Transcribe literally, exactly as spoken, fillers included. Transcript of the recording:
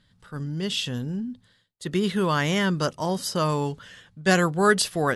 permission to be who I am, but also better words for it